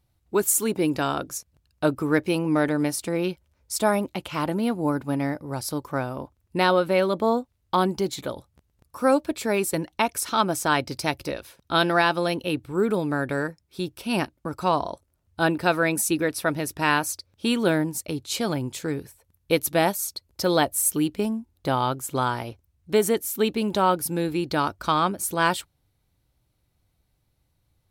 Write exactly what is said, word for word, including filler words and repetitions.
with Sleeping Dogs, a gripping murder mystery starring Academy Award winner Russell Crowe. Now available on digital. Crowe portrays an ex-homicide detective unraveling a brutal murder he can't recall. Uncovering secrets from his past, he learns a chilling truth. It's best to let sleeping dogs lie. Visit sleeping dogs movie dot com slash